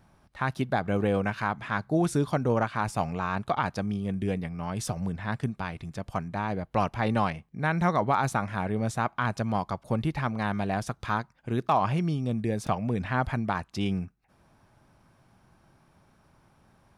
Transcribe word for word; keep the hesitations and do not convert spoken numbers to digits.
ถ้าคิดแบบเร็วๆนะครับหากกู้ซื้อคอนโดราคาสองล้านก็อาจจะมีเงินเดือนอย่างน้อย สองหมื่นห้าพัน ขึ้นไปถึงจะผ่อนได้แบบปลอดภัยหน่อยนั่นเท่ากับว่าอสังหาริมทรัพย์อาจจะเหมาะกับคนที่ทำงานมาแล้วสักพักหรือต่อให้มีเงินเดือน สองหมื่นห้าพัน บาทจริง